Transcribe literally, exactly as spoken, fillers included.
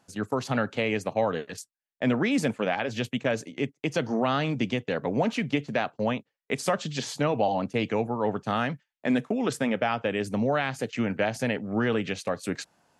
your first one hundred K is the hardest. And the reason for that is just because it, it's a grind to get there. But once you get to that point, it starts to just snowball and take over over time. And the coolest thing about that is the more assets you invest in, it really just starts to explode.